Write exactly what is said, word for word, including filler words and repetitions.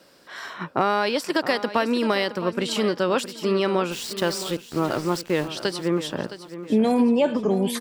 А есть ли какая-то помимо этого причина того, что ты не можешь сейчас жить в Мо- в Москве? Что тебе мешает? Ну, мне грустно.